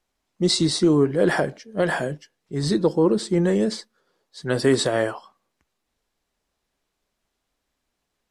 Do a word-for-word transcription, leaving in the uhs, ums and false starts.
Mi s-yessiwel a lḥaǧ, a lḥaǧ, yezzi-d ɣur-s, yenna-as: snat ay sɛiɣ.